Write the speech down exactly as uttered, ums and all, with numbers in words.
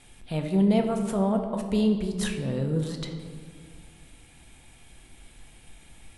Have you never thought of being betrothed?